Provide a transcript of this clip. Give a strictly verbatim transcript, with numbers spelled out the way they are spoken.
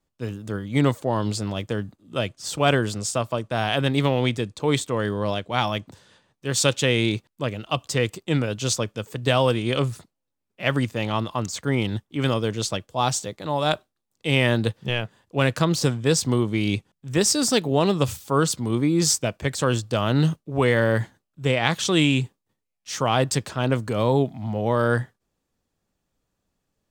their, their uniforms and like their like sweaters and stuff like that. And then even when we did Toy Story, we were like, wow, like there's such a like an uptick in the just like the fidelity of everything on on screen, even though they're just like plastic and all that. And yeah, when it comes to this movie, this is like one of the first movies that Pixar's done where they actually tried to kind of go more